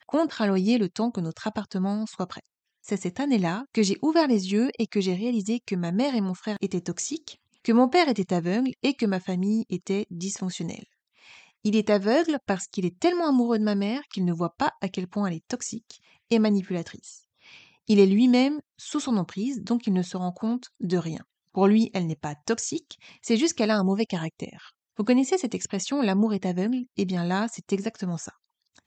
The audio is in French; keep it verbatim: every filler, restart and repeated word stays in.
contre un loyer le temps que notre appartement soit prêt. C'est cette année-là que j'ai ouvert les yeux et que j'ai réalisé que ma mère et mon frère étaient toxiques, que mon père était aveugle et que ma famille était dysfonctionnelle. Il est aveugle parce qu'il est tellement amoureux de ma mère qu'il ne voit pas à quel point elle est toxique et manipulatrice. Il est lui-même sous son emprise, donc il ne se rend compte de rien. Pour lui, elle n'est pas toxique, c'est juste qu'elle a un mauvais caractère. Vous connaissez cette expression « l'amour est aveugle » ? Eh bien là, c'est exactement ça.